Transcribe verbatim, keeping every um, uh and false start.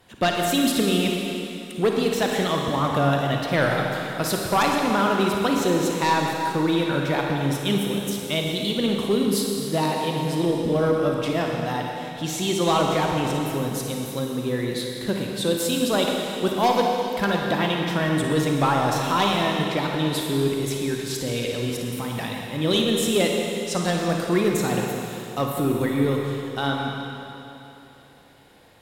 But it seems to me, with the exception of Blanca and Atera, a surprising amount of these places have Korean or Japanese influence. And he even includes that in his little blurb of Gem, that he sees a lot of Japanese influence in Flynn McGarry's cooking. So it seems like with all the kind of dining trends whizzing by us, high-end Japanese food is here to stay, at least in fine dining. And you'll even see it sometimes on the Korean side of, of food, where you'll... Um,